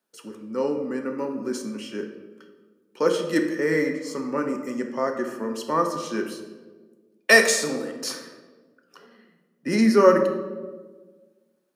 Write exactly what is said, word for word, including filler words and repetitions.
with no minimum listenership. Plus, you get paid some money in your pocket from sponsorships. Excellent. These are the